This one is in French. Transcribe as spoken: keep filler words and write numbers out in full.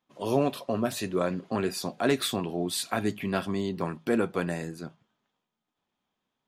rentre en Macédoine en laissant Alexandros avec une armée dans le Péloponnèse.